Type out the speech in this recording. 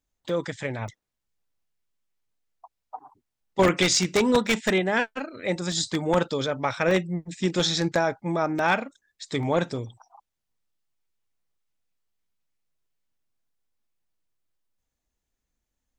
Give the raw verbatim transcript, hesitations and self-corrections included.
tengo que frenar. Porque si tengo que frenar, entonces estoy muerto. O sea, bajar de ciento sesenta a andar, estoy muerto.